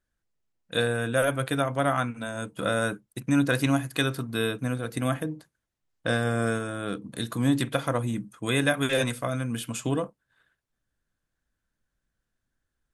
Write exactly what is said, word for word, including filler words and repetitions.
آه، لعبة كده عبارة عن آه، بتبقى اتنين وتلاتين واحد كده ضد اتنين وتلاتين واحد. آه، الكوميونتي بتاعها رهيب، وهي لعبة يعني فعلا مش مشهورة.